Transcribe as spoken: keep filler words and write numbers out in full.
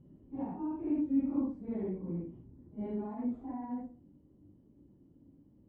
Yeah, our pastry cooks very quick. And rice fast.